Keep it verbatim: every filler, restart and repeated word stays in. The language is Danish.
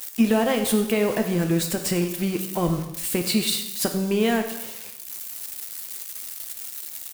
I lørdagens udgave af Vi har lyst, der talte vi om fetish, sådan mere